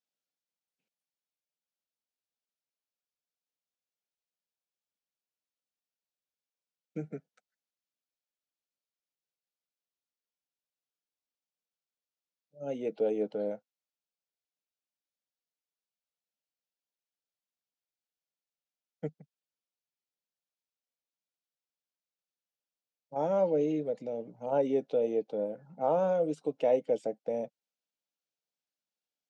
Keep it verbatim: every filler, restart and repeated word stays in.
हुँ, हुँ। हाँ, ये तो है, ये तो है। हाँ, वही मतलब हाँ, ये तो है, ये तो है। हाँ, अब इसको क्या ही कर सकते हैं।